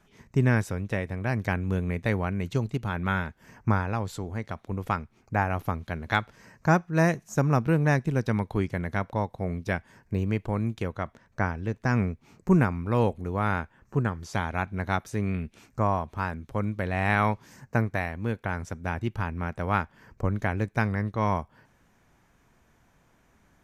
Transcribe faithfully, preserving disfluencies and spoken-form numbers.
ที่น่าสนใจทางด้านการเมืองในไต้หวันในช่วงที่ผ่านมามาเล่าสู่ให้กับคุณผู้ฟังได้รับฟังกันนะครับครับและสำหรับเรื่องแรกที่เราจะมาคุยกันนะครับก็คงจะหนีไม่พ้นเกี่ยวกับการเลือกตั้งผู้นำโลกหรือว่าผู้นำสหรัฐนะครับซึ่งก็ผ่านพ้นไปแล้วตั้งแต่เมื่อกลางสัปดาห์ที่ผ่านมาแต่ว่าผลการเลือกตั้งนั้นก็